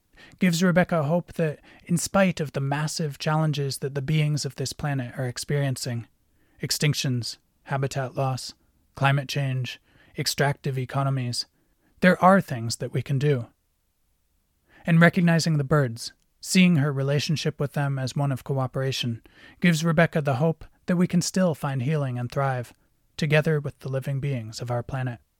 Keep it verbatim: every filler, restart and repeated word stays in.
gives Rebecca hope that, in spite of the massive challenges that the beings of this planet are experiencing, extinctions, habitat loss, climate change, extractive economies, there are things that we can do. And recognizing the birds, seeing her relationship with them as one of cooperation, gives Rebecca the hope that we can still find healing and thrive, together with the living beings of our planet.